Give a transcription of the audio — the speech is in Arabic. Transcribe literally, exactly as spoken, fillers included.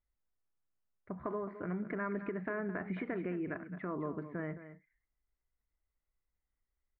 طب خلاص انا ممكن اعمل كده فعلا بقى في الشتاء الجاي بقى ان شاء الله. بس